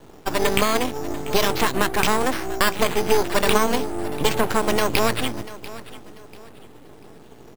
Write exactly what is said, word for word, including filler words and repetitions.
In the morning, get on top of my cojones. I'll play for you for the moment. This don't come with no warranty.